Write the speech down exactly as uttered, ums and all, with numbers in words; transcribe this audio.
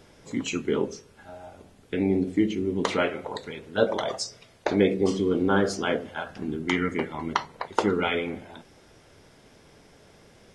future build. Uh, and in the future, we will try to incorporate L E D lights to make it into a nice light to have in the rear of your helmet if you're riding